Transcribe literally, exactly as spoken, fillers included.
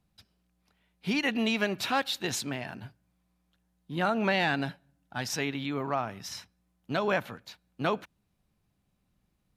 He didn't even touch this man. Young man, I say to you, arise. No effort, no